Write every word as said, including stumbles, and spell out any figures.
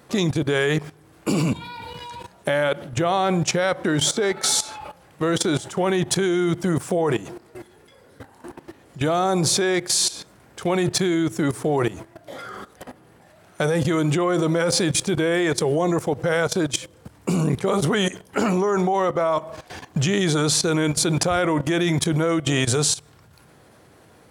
Looking today at John chapter six, verses twenty-two through forty. John six, twenty-two through forty. I think you'll enjoy the message today. It's a wonderful passage because we learn more about Jesus, and it's entitled Getting to Know Jesus.